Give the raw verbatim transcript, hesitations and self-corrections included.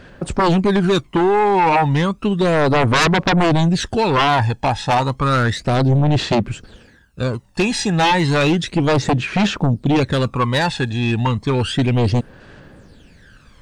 Por exemplo, ele vetou aumento da, da verba para merenda escolar repassada para estados e municípios. É, tem sinais aí de que vai ser difícil cumprir aquela promessa de manter o auxílio emergencial?